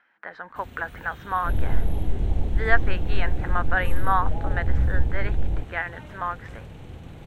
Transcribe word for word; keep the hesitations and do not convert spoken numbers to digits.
som kopplas till hans mage. Via P G kan man föra in mat och medicin direkt till Garanets magsäck.